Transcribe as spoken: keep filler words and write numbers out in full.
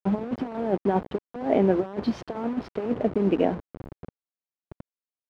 the hometown of Nathura in the Rajasthan state of India.